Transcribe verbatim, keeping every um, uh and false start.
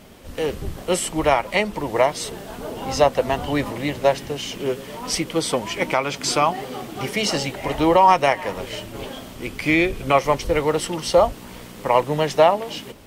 assegurar em progresso exatamente o evoluir destas uh, situações, aquelas que são difíceis e que perduram há décadas e que nós vamos ter agora solução para algumas delas.